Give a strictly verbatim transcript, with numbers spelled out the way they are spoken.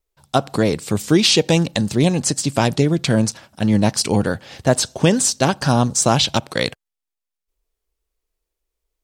upgrade for free shipping and three sixty-five day returns on your next order. That's quince.com slash upgrade.